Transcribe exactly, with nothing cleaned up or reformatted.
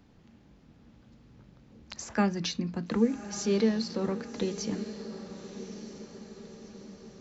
сказочный патруль серия сорок третья